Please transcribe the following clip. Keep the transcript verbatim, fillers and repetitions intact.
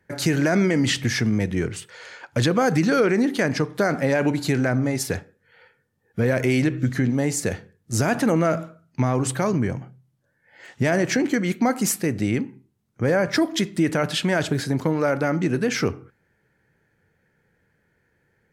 kirlenmemiş düşünme diyoruz. Acaba dili öğrenirken çoktan eğer bu bir kirlenmeyse veya eğilip bükülmeyse zaten ona maruz kalmıyor mu? Yani çünkü yıkmak istediğim veya çok ciddi tartışmaya açmak istediğim konulardan biri de şu.